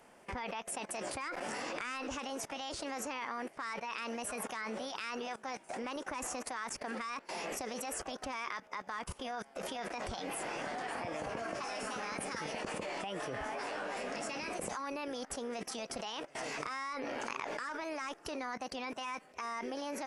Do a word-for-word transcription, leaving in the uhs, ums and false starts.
products, et cetera. And her inspiration was her own father and Missus Gandhi, and we have got many questions to ask from her. So we just speak to her ab about few of the, few of the things. Hello. Hello, Shahnaz. How are you? Thank you. Shahnaz, it's an honor meeting with you today. Um, I would like to know that, you know, there are uh, millions of